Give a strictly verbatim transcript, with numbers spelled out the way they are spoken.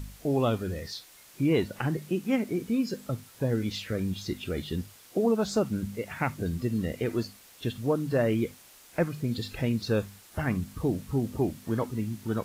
all over this. He is. And it, yeah, it is a very strange situation. All of a sudden, it happened, didn't it? It was just one day, everything just came to bang, pull, pull, pull. We're not going to, we're not